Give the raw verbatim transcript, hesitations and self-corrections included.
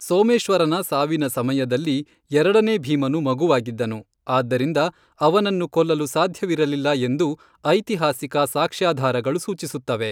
ಸೋಮೇಶ್ವರನ ಸಾವಿನ ಸಮಯದಲ್ಲಿ ಎರಡನೇ ಭೀಮನು ಮಗುವಾಗಿದ್ದನು, ಆದ್ದರಿಂದ ಅವನನ್ನು ಕೊಲ್ಲಲು ಸಾಧ್ಯವಿರಲಿಲ್ಲ ಎಂದು ಐತಿಹಾಸಿಕ ಸಾಕ್ಷ್ಯಾಧಾರಗಳು ಸೂಚಿಸುತ್ತವೆ.